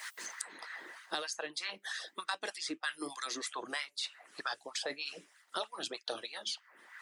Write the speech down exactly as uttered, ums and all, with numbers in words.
A l'estranger va participar en nombrosos torneigs i va aconseguir algunes victòries.